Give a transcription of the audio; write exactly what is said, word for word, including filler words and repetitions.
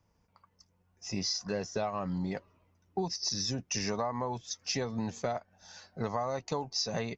Tis tlata a mmi, ur tettezu ttejṛa ma ur teččiḍ nnfeɛ, lbaṛaka ur t-tesɛi.